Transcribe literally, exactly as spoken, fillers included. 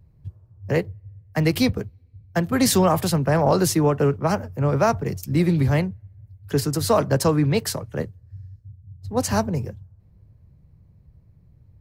right? And they keep it. And pretty soon, after some time, all the seawater you know, evaporates, leaving behind crystals of salt. That's how we make salt, right? So what's happening here?